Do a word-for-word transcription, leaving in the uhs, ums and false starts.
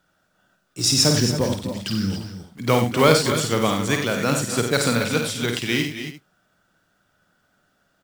Et c'est ça que je porte depuis toujours. Donc toi, ce que tu revendiques là-dedans, c'est que ce personnage-là, tu l'as créé